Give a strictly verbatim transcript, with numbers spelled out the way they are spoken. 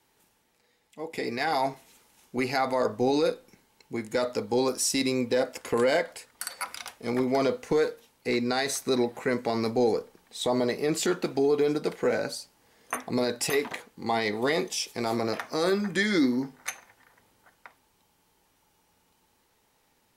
Okay, now we have our bullet. We've got the bullet seating depth correct, and we want to put a nice little crimp on the bullet. So I'm going to insert the bullet into the press. I'm going to take my wrench and I'm going to undo